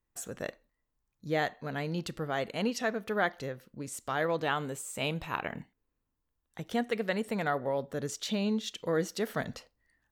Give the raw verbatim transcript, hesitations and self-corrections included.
with it. Yet, when I need to provide any type of directive, we spiral down the same pattern. I can't think of anything in our world that has changed or is different.